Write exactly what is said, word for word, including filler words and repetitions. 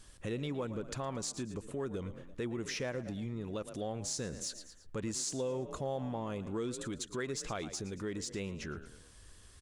Had anyone but Thomas stood before them, they would have shattered the union left long since. But his slow, calm mind rose to its greatest heights in the greatest danger.